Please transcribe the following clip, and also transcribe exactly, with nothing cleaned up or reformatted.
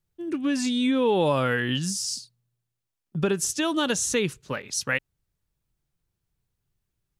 was yours. But it's still not a safe place, right?